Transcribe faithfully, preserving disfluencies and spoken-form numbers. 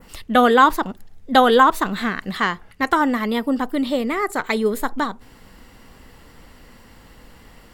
โดนรอบโดนรอบสังหารค่ะณตอนนั้นเนี่ยคุณพักกึนเฮน่าจะอายุสักแบบ